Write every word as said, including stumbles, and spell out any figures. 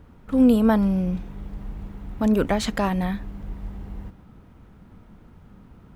พรุ่งนี้มันวันหยุดราชการนะ